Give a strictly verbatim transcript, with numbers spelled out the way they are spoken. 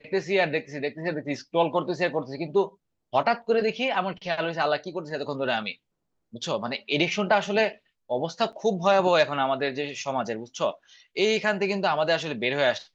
দেখতেছি আর দেখতেছি দেখতেছি দেখতেছি স্ক্রল করতেছি আর করতেছি, কিন্তু হঠাৎ করে দেখি আমার খেয়াল হয়েছে আল্লাহ কি করতেছে এতক্ষণ ধরে আমি, বুঝছো? মানে এডিকশনটা আসলে অবস্থা খুব ভয়াবহ এখন আমাদের যে সমাজের, বুঝছো? এইখান থেকে কিন্তু আমাদের আসলে বের হয়ে আসতে